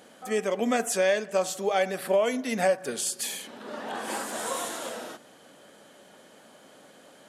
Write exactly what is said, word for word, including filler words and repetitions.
Mir darum erzählt, dass du eine Freundin hättest.